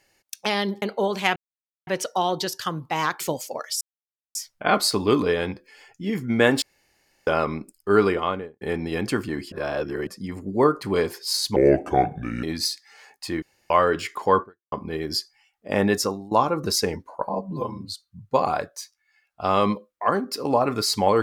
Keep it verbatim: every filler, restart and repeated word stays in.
and, and old habits all just come back full force. Absolutely. And you've mentioned um, early on in the interview that you've worked with small companies to large corporate companies, and it's a lot of the same problems, but um, aren't a lot of the smaller